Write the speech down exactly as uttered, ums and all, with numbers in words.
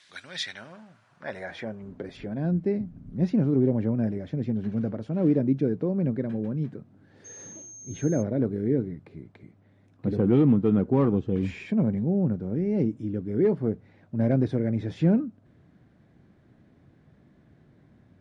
Ganó ese, ¿no? Una delegación impresionante. Mirá, si nosotros hubiéramos llevado una delegación de ciento cincuenta personas, hubieran dicho de todo menos que éramos bonitos. Y yo la verdad lo que veo que... que, que, que se habló de un montón de acuerdos ahí. Yo no veo ninguno todavía, y, y lo que veo fue una gran desorganización.